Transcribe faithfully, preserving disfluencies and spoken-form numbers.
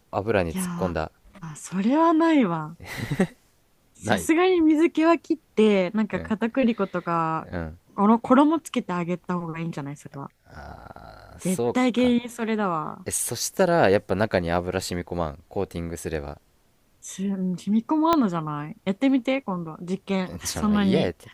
油にいや突っ込んだ。ー、あ、それはないわ。ない。さすがに水気は切って、なんかうん。片栗粉とか、うん。この衣つけてあげた方がいいんじゃないそれは。ああ、絶対原そうか。因それだわ。え、そしたら、やっぱ中に油染み込まん。コーティングすれば。す、染み込まんのじゃないやってみて、今度。実験。ちょ、そんなに。嫌やって。